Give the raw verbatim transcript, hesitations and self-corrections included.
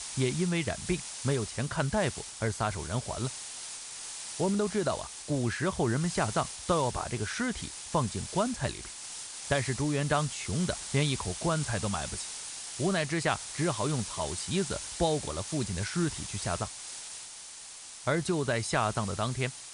也因为染病没有钱看大夫而撒手人寰了。我们都知道啊，古时候人们下葬都要把这个尸体放进棺材里边，但是朱元璋穷的连一口棺材都买不起，无奈之下只好用草席子包裹了父亲的尸体去下葬。而就在下葬的当天，